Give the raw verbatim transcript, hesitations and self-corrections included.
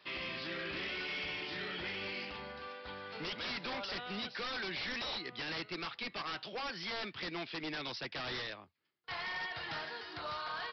Mais qui donc cette Nicole Julie? Eh bien, elle a été marquée par un troisième prénom féminin dans sa carrière.